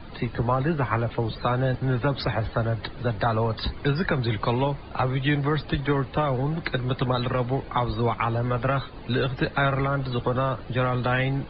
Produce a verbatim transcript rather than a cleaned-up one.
እቲ ትማሊ ዝሓለፈ ውሳነ ንዘብፅሕ ሰነድ ዘዳለወት እዚ ከምዚ ኢሉ ከሎ ኣብ ዩኒቨርሲቲ ጆርጅታውን ቅድሚ ትማሊ ረቡዕ ኣብ ዝወዓለ መድረኽ ልእኽቲ ኣየርላንድ ዝኾና ጀራልዳይን